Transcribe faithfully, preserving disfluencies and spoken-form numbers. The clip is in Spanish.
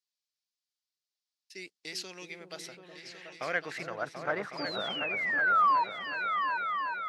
Sí, eso es lo que me pasa. Ahora cocino var- varias cosas.